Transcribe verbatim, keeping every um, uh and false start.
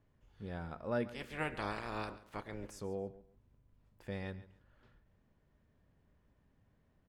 Yeah, like if you're a diehard fucking Saw fan,